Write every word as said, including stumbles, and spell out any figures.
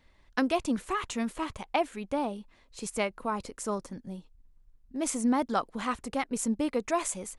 "I'm getting fatter and fatter every day," she said quite exultantly. "Missus Medlock will have to get me some bigger dresses,